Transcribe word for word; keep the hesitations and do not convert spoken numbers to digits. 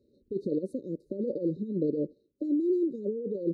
به کلاس اطفال الهام بره و منم قراره به